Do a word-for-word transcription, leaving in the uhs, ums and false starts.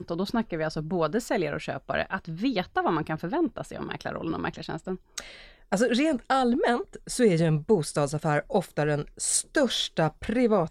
Och då snackar vi alltså både säljare och köpare, att veta vad man kan förvänta sig om mäklarrollen och mäklartjänsten. Alltså rent allmänt så är ju en bostadsaffär ofta den största privata